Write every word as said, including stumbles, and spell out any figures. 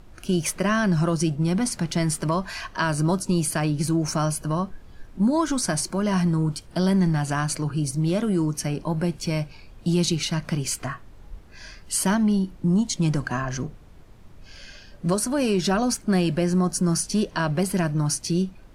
ich strán hroziť nebezpečenstvo a zmocní sa ich zúfalstvo, môžu sa spoľahnúť len na zásluhy zmierujúcej obete Ježiša Krista. Sami nič nedokážu. Vo svojej žalostnej bezmocnosti a bezradnosti